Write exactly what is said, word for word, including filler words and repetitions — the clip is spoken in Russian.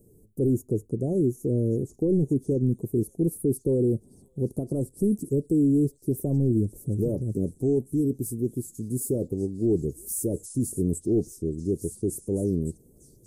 присказка, да, из э, школьных учебников, из курсов истории. Вот как раз чуть это и есть те самые вепсы. Да, по переписи две тысячи десятого года вся численность общая где-то шесть с половиной